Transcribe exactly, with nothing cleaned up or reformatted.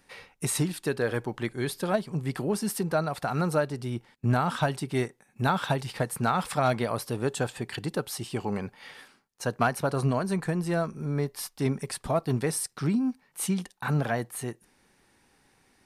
Es hilft ja der Republik Österreich. Und wie groß ist denn dann auf der anderen Seite die nachhaltige Nachhaltigkeitsnachfrage aus der Wirtschaft für Kreditabsicherungen? Seit Mai zweitausendneunzehn können Sie ja mit dem Export Invest Green zielt Anreize